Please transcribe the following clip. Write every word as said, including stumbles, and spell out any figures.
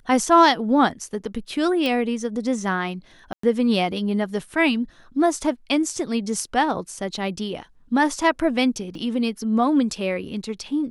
I saw at once that the peculiarities of the design, of the vignetting, and of the frame must have instantly dispelled such idea, must have prevented even its momentary entertainment.